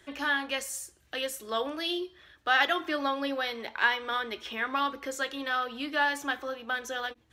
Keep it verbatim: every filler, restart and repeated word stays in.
I kind of guess, I guess lonely, but I don't feel lonely when I'm on the camera because, like, you know, you guys, my fluffy buns, are like,